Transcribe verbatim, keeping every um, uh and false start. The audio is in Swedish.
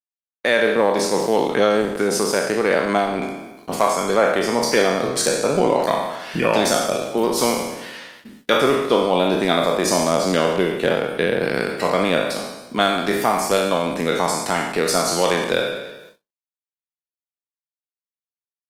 är det bra discgolf? Jag är inte så säker på det, men fastän det verkar ju som att spelarna uppskattar hål arton ja. till exempel. Och som, jag tar upp de hålen lite grann för att det är sådana som jag brukar eh, prata ner också. Men det fanns väl någonting, det fanns en tanke och sen så var det inte